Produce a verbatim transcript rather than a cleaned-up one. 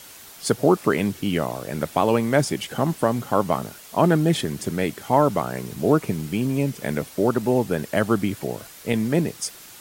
Support for N P R and the following message come from Carvana, on a mission to make car buying more convenient and affordable than ever before. In minutes,